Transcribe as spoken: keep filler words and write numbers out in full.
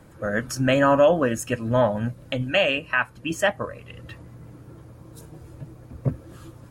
Birds may not always get along and may have to be separated.